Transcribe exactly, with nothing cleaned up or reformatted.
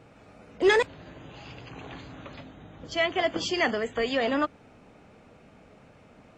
Non è... C'è anche la piscina dove sto io e non ho...